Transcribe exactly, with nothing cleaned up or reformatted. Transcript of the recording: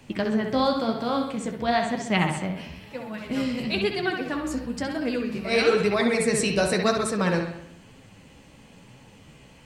Y cuando se todo, todo, todo que se pueda hacer, se hace. Qué bueno. Este tema que estamos escuchando es el último, ¿no? El último, es Necesito, hace cuatro semanas.